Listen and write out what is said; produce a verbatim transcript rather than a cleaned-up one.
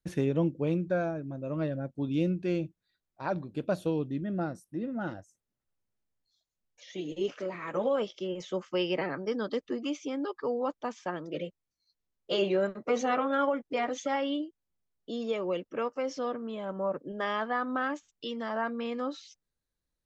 se dieron cuenta, mandaron a llamar pudiente, algo, ¿qué pasó? Dime más, dime más. Sí, claro, es que eso fue grande, no te estoy diciendo que hubo hasta sangre. Ellos empezaron a golpearse ahí y llegó el profesor, mi amor, nada más y nada menos